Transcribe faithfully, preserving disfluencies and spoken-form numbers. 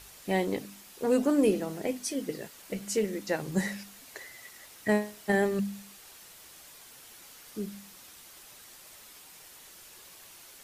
Yani uygun değil ona. Etçil biri. Etçil bir canlı. Em,